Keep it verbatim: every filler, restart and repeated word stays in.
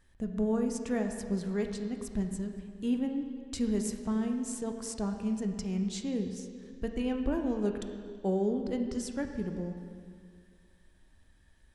The boy's dress was rich and expensive, even to his fine silk stockings and tan shoes, but the umbrella looked old and disreputable.